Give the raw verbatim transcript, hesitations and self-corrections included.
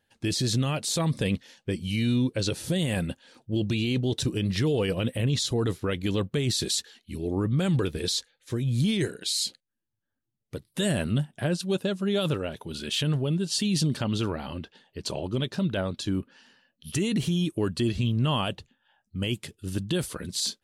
This is not something that you as a fan will be able to enjoy on any sort of regular basis. You will remember this for years. But then, as with every other acquisition, when the season comes around, it's all going to come down to, did he or did he not make the difference